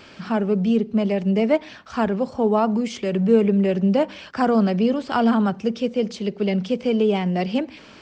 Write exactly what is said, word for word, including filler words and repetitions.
harby birikmelerinde ve harby howa güýçleri bölümlerinde koronavirus alamatly keselçilik bilen keselleýänler hem